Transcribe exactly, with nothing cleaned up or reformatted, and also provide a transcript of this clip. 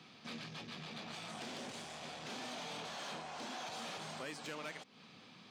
Ladies and gentlemen, I can